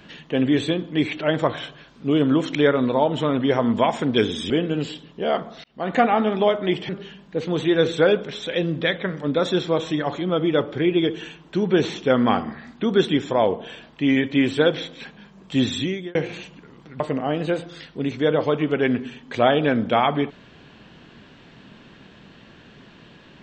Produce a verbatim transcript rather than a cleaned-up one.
Denn wir sind nicht einfach nur im luftleeren Raum, sondern wir haben Waffen des Sinnens. Ja, man kann anderen Leuten nicht, das muss jeder selbst entdecken. Und das ist, was ich auch immer wieder predige. Du bist der Mann, du bist die Frau, die, die selbst die Siege Waffen einsetzt. Und ich werde heute über den kleinen David